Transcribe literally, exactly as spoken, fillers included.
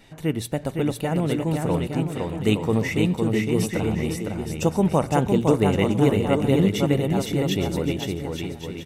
rispetto a quello che hanno nei confronti dei conoscenti o degli estranei. Ciò comporta anche il dovere di dire ai propri amici verità spiacevoli.